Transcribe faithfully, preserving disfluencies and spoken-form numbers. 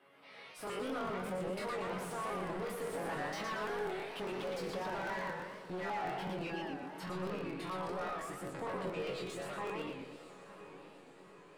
Something on Victoria side, this is a town. Can we get together? Yeah, can you? Tony, Tom Lux, it's important to me. She's just hiding.